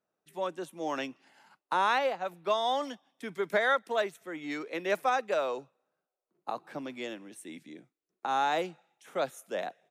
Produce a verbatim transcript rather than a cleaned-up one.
point this morning, I have gone to prepare a place for you, and if I go, I'll come again and receive you. I trust that.